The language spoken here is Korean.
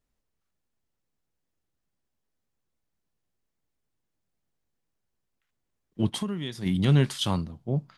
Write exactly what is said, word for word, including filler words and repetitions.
오 초를 위해서 이 년을 투자한다고?